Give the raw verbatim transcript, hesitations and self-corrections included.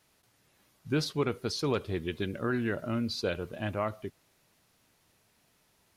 This would have facilitated an earlier onset of Antarctic.